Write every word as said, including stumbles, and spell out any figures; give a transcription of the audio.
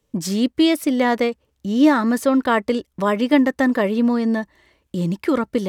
GPS. ഇല്ലാതെ ഈ Amazon കാട്ടിൽ വഴി കണ്ടെത്താൻ കഴിയുമോ എന്ന് എനിക്ക് ഉറപ്പില്ല.